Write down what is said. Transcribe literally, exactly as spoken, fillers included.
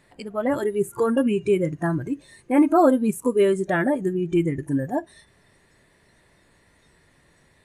ഇതുപോലെ ഒരു വിസ്ക് കൊണ്ട് ബീറ്റ് ചെയ്തെടുത്താൽ മതി. ഞാനിപ്പോൾ ഒരു വിസ്ക് ഉപയോഗിച്ചിട്ടാണ് ഇത് ബീറ്റ് ചെയ്തെടുക്കുന്നത്.